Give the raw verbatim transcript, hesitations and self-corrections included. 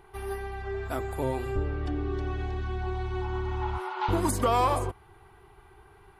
D'accord. Who's that?